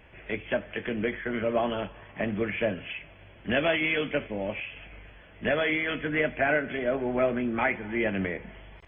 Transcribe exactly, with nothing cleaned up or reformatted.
except to convictions of honor and good sense. Never yield to force. Never yield to the apparently overwhelming might of the enemy.